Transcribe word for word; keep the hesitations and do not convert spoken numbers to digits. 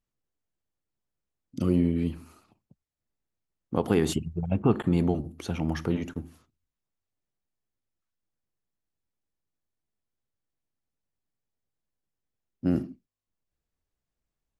Oui, oui, oui. Bon, après, il y a aussi la coque, mais bon, ça, j'en mange pas du tout. Hmm.